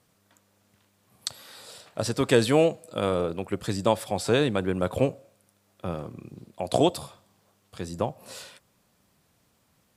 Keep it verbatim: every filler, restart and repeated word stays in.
À cette occasion, euh, donc le président français, Emmanuel Macron, euh, entre autres présidents,